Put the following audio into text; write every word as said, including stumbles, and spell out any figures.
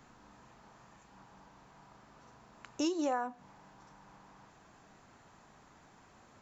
и я